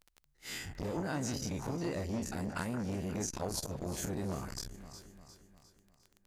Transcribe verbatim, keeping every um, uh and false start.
Der uneinsichtige Kunde erhielt ein einjähriges Hausverbot für den Markt.